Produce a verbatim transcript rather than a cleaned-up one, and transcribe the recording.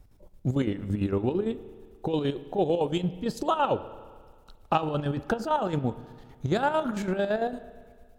Ви вірували, коли кого він післав. А вони відказали йому: як же